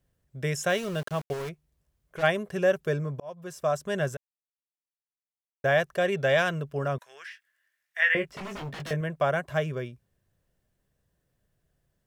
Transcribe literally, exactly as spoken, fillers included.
देसाई उन खां पोइ crime thriller film Bob बिस्वास में नज़र आया। हिदायतकारी दया अन्नपूर्णा घोष ऐं रेड चिलीज़ एंटरटेनमेंट पारां ठाही वेई।